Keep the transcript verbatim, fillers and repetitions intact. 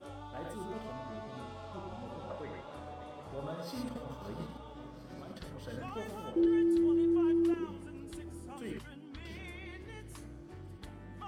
来自不同领域、不同的团队，我们心同合意，完成神托付我们最